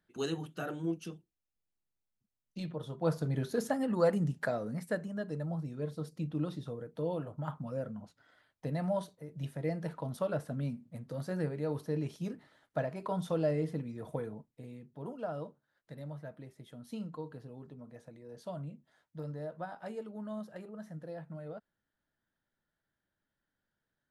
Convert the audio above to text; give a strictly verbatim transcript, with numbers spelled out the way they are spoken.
Puede gustar mucho. Sí, por supuesto. Mire, usted está en el lugar indicado. En esta tienda tenemos diversos títulos y sobre todo los más modernos. Tenemos eh, diferentes consolas también. Entonces debería usted elegir para qué consola es el videojuego. Eh, por un lado, tenemos la PlayStation cinco, que es lo último que ha salido de Sony, donde va, hay algunos, hay algunas entregas nuevas